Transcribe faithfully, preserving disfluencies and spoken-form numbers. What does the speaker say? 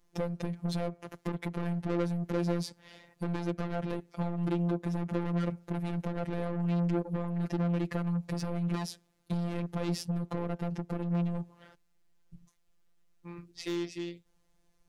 O sea, porque por ejemplo las empresas, en vez de pagarle a un gringo que sabe programar, prefieren pagarle a un indio o a un latinoamericano que sabe inglés, y el país no cobra tanto por el mínimo. Mm, sí, sí.